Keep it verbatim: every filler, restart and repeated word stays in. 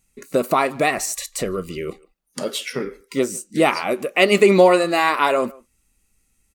the five best to review. That's true. Because, yeah, anything more than that, I don't